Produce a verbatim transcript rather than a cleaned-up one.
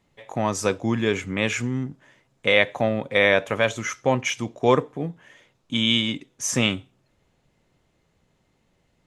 com as agulhas mesmo, é com é através dos pontos do corpo e sim,